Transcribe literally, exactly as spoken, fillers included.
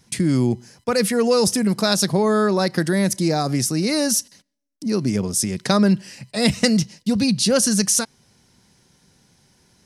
two. But if you're a loyal student of classic horror, like Kurdransky obviously is, you'll be able to see it coming, and you'll be just as excited